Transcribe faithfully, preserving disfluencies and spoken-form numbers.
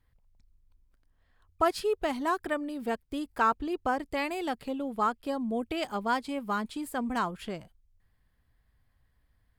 પછી પહેલા ક્રમની વ્યક્તિ કાપલી પર તેણે લખેલું વાક્ય મોટે અવાજે વાંચી સંભળાવશે.